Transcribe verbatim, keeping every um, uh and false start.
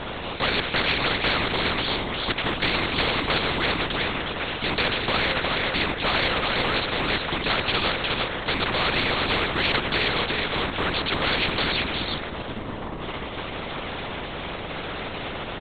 by the infection of chemicals which were being blown by the wind. In that fire, the entire forest spectacular, when the body of Lord Bishop Deva Deva burns to ashes.